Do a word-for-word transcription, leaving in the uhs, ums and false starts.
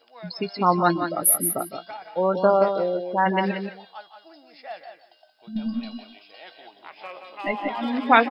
bir çalman gibi aslında. Orada e, kendini, kendini fark